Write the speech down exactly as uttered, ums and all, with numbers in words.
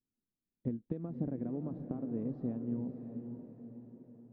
El tema se regrabó más tarde ese año.